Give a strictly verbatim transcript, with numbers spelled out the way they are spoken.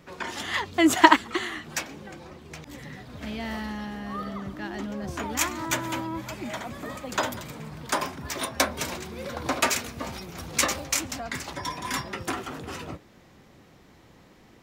Ayan, nagkaano na sila.